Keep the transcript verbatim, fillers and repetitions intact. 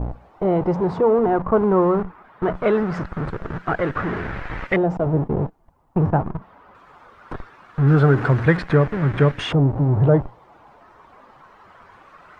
Øh, destinationen er jo kun noget med alle visitkontorerne og alle kolleger. Ellers så vil det hænge sammen. Det lyder som et komplekst job, og et job, som du heller ikke